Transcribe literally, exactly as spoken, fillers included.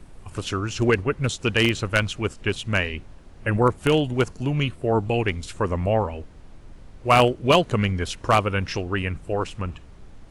Officers who had witnessed the day's events with dismay, and were filled with gloomy forebodings for the morrow. While welcoming this providential reinforcement,